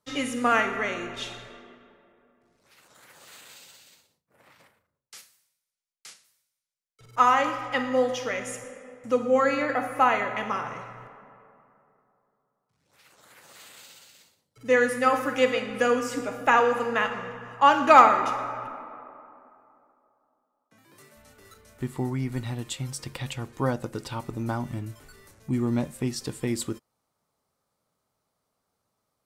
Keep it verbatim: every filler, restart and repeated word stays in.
is my rage. I am Moltres, the warrior of fire am I. There is no forgiving those who befoul the mountain. On guard! Before we even had a chance to catch our breath at the top of the mountain, we were met face to face with